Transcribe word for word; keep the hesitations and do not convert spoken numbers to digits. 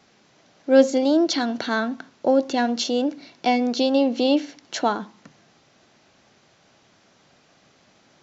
Rosaline Chan Pang O Thiam Chin and Genevieve Chua